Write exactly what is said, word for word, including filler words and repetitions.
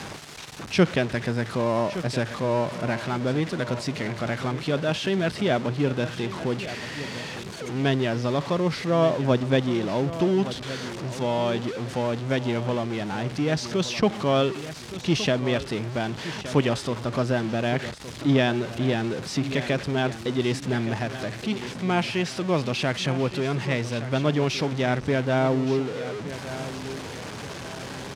csökkentek ezek a, ezek a reklámbevételek, a cikkeknek a reklámkiadásai, mert hiába hirdették, hogy menj el Zalakarosra, vagy vegyél autót, vagy, vagy vegyél valamilyen i té eszközt, sokkal kisebb mértékben fogyasztottak az emberek ilyen, ilyen cikkeket, mert egyrészt nem mehettek ki, másrészt a gazdaság sem volt olyan helyzetben. Nagyon sok gyár például